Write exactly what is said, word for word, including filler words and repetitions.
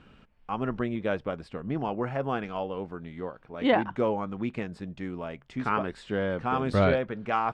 I'm going to bring you guys by the store. Meanwhile, we're headlining all over New York. Like, yeah. we'd go on the weekends and do, like, two comic strip, comic and, strip right. and goth